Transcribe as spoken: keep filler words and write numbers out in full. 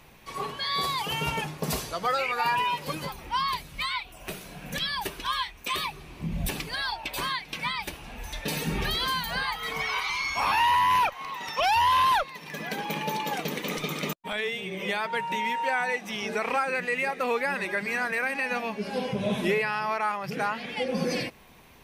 भाई यहाँ पे टीवी पे आ रही जी जर्रा अगर ले लिया तो हो गया, नहीं कमीना ले रहा ही नहीं। देखो ये यहाँ हो रहा मसला।